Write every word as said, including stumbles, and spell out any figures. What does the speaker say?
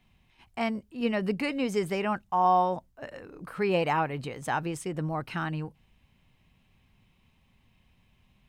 And, you know, the good news is they don't all uh, create outages. Obviously, the Moore County